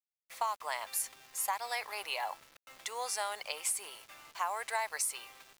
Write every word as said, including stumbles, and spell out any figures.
fog lamps, satellite radio, dual zone A C, power driver seat,